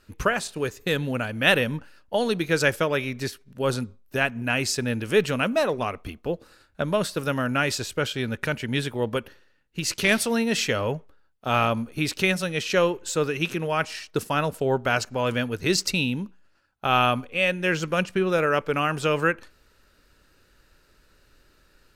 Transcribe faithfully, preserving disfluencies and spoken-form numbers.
impressed with him when I met him, only because I felt like he just wasn't that nice an individual. And I've met a lot of people, and most of them are nice, especially in the country music world, but he's canceling a show. Um, he's canceling a show so that he can watch the Final Four basketball event with his team. Um, and there's a bunch of people that are up in arms over it.